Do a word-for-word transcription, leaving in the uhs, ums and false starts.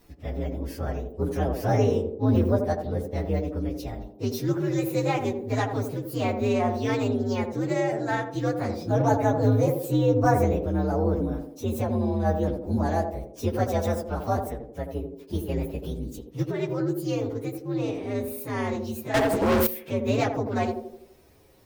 pe avioane ușoare, ultraușoare, univotaturile pe avioane comerciale. Deci lucrurile se leagă de la construcția de avioane în miniatură la pilotaj. Normal că înveți bazele până la urmă. Ce înseamnă un avion, cum arată, ce face acea suprafață, toate chestiile astea tehnice. După Revoluție, puteți spune, s-a înregistrat o scădere a popularității